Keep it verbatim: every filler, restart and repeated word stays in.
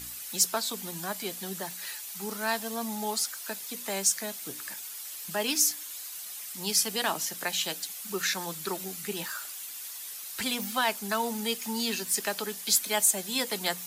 неспособный на ответный удар, буравила мозг, как китайская пытка. Борис не собирался прощать бывшему другу грех. Плевать на умные книжицы, которые пестрят советами от